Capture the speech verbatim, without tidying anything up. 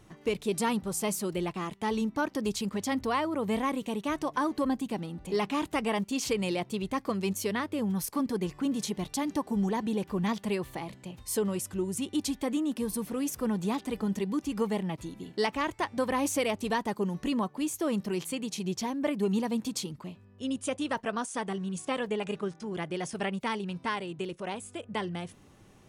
Per chi è già in possesso della carta, l'importo di cinquecento euro verrà ricaricato automaticamente. La carta garantisce nelle attività convenzionate uno sconto del quindici per cento cumulabile con altre offerte. Sono esclusi i cittadini che usufruiscono di altri contributi governativi. La carta dovrà essere attivata con un primo acquisto entro il sedici dicembre duemilaventicinque. Iniziativa promossa dal Ministero dell'Agricoltura, della Sovranità Alimentare e delle Foreste, dal M E F.